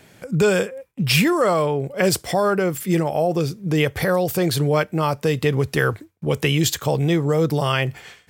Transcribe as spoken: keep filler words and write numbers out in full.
The Giro, as part of, you know, all the, the apparel things and whatnot they did with their, what they used to call New Road line,